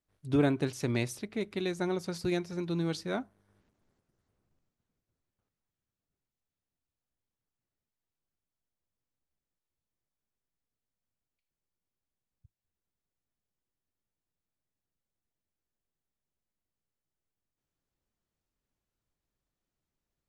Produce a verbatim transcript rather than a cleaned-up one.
durante el semestre que, que les dan a los estudiantes en tu universidad?